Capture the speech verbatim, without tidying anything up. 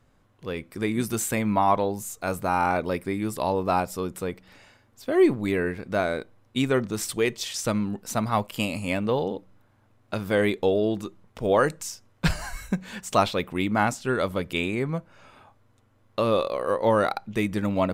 Like they use the same models as that. Like they used all of that. So it's like, it's very weird that either the Switch some somehow can't handle a very old port slash like remaster of a game, uh, or, or they didn't want to